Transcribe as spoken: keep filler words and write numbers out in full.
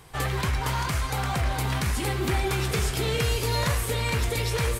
Den will ich dich kriegen, lass ich dich nicht